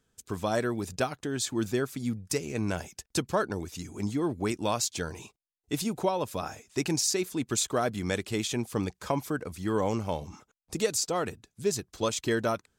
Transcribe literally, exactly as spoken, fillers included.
Provider with doctors who are there for you day and night to partner with you in your weight loss journey. If you qualify, they can safely prescribe you medication from the comfort of your own home. To get started, visit plushcare dot com.